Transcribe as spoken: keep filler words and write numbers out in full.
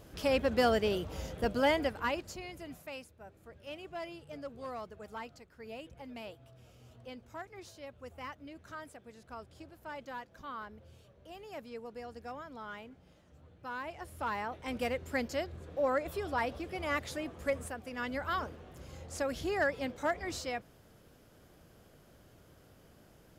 capability. The blend of iTunes and Facebook for anybody in the world that would like to create and make. In partnership with that new concept, which is called Cubify dot com, any of you will be able to go online, buy a file and get it printed, or if you like, you can actually print something on your own. So here, in partnership